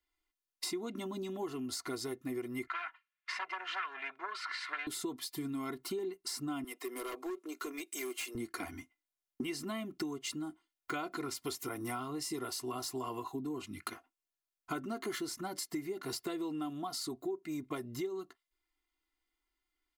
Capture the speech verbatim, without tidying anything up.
Сегодня мы не можем сказать наверняка, содержал ли Босх свою собственную артель с нанятыми работниками и учениками. Не знаем точно, как распространялась и росла слава художника. Однако шестнадцатый век оставил нам массу копий и подделок,